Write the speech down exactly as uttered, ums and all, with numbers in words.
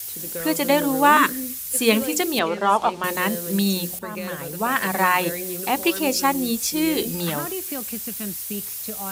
เพื่อจะได้รู้ว่าเสียงที่เจ้าเหมียวร้องออกมานั้นมีความหมายว่าอะไรแอปพลิเคชันนี้ชื่อเหมียว